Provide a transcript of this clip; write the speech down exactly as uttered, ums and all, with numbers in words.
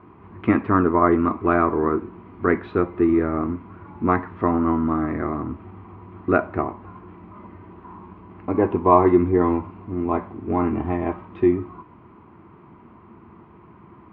can't turn the volume up loud or it breaks up the um, microphone on my um, laptop. I got the volume here on, on like one and a half, two.